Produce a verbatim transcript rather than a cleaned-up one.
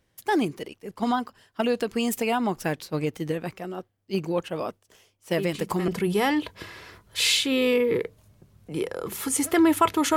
nästan inte riktigt. Kom han, han la ut det på Instagram också här, såg jag tidigare i veckan. Att, igår tror jag att, så jag vet inte, kommer Royal și fost sistemul e foarte ușor